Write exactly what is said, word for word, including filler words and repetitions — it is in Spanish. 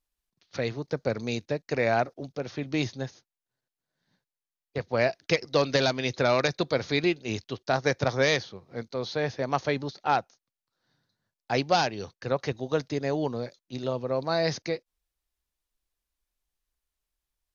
Facebook te permite crear un perfil business que pueda, que, donde el administrador es tu perfil y, y tú estás detrás de eso. Entonces se llama Facebook Ads. Hay varios, creo que Google tiene uno, y la broma es que